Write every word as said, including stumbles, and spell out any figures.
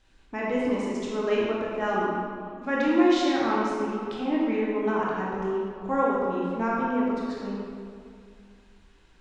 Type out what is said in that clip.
My business is to relate what befell me. If I do my share honestly, the candid reader will not, I believe, quarrel with me for not being able to explain